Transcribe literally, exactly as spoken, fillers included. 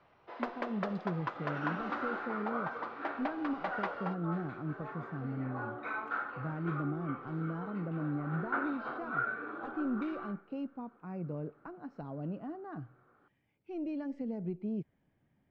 Nakaramdam si Jose ng pagseselos nang maapektuhan na ang pagsasama nila. Valid naman ang naramdaman niya dahil siya at hindi ang K-pop idol ang asawa ni Ana. Hindi lang celebrity,